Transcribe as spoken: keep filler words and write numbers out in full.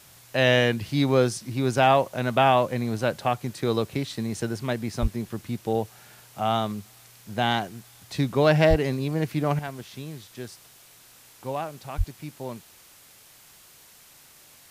and he was he was out and about, and he was at talking to a location. He said this might be something for people um, that to go ahead, and even if you don't have machines, just go out and talk to people and